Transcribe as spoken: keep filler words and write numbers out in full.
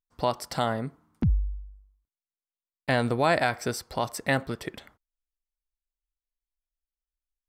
plots time, and the y-axis plots amplitude.